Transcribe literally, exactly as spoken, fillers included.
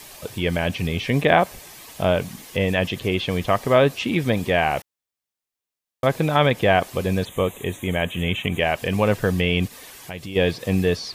the imagination gap. Uh, in education, we talk about achievement gap, economic gap, but in this book is the imagination gap. And one of her main ideas in this